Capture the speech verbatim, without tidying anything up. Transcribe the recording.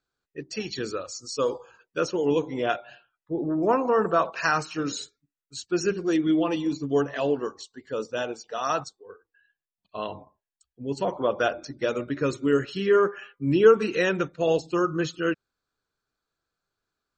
It teaches us. And so that's what we're looking at. We want to learn about pastors. Specifically, we want to use the word elders because that is God's word. Um, we'll talk about that together because we're here near the end of Paul's third missionary